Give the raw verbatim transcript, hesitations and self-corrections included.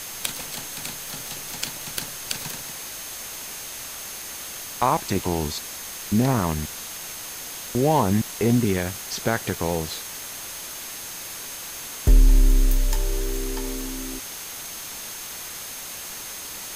Opticals. Noun. one. India, spectacles.